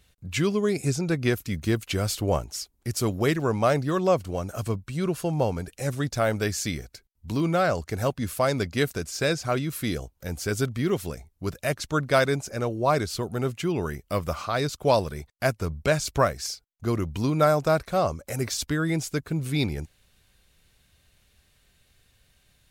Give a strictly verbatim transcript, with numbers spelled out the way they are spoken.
Jewelry isn't a gift you give just once. It's a way to remind your loved one of a beautiful moment every time they see it. Blue Nile can help you find the gift that says how you feel and says it beautifully, with expert guidance and a wide assortment of jewelry of the highest quality at the best price. Go to Blue Nile dot com and experience the convenience.